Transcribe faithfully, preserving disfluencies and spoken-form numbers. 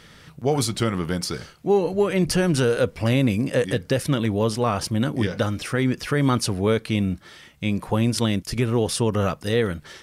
What was the turn of events there? Well, well in terms of, of planning, it, yeah. it definitely was last minute. We've yeah. done three three months of work in in Queensland to get it all sorted up there. And